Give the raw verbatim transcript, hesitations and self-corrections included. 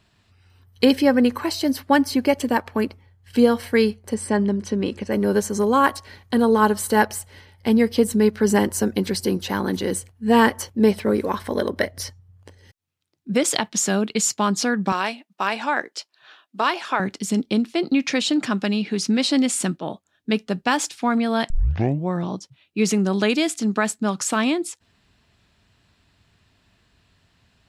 If you have any questions once you get to that point, feel free to send them to me, because I know this is a lot and a lot of steps, and your kids may present some interesting challenges that may throw you off a little bit. This episode is sponsored by ByHeart. ByHeart is an infant nutrition company whose mission is simple: make the best formula in the world using the latest in breast milk science